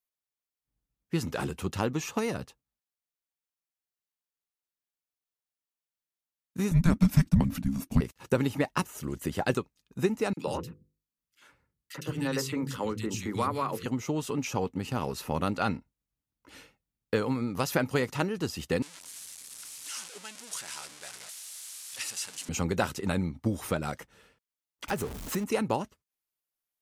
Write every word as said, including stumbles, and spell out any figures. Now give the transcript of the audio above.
Wir sind alle total bescheuert. Sie sind der perfekte Mann für dieses Projekt. Da bin ich mir absolut sicher. Also, sind Sie an Bord? Katharina Lessing krault den Chihuahua auf ihrem Schoß und schaut mich herausfordernd an. Äh, um was für ein Projekt handelt es sich denn? Um ein Buch, Herr Hagenberger. Das hatte ich mir schon gedacht, in einem Buchverlag. Also, sind Sie an Bord?